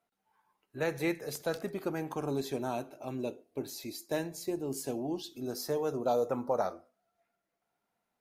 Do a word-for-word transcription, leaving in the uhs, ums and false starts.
L'èxit està típicament correlacionat amb la persistència del seu ús i la seva durada temporal.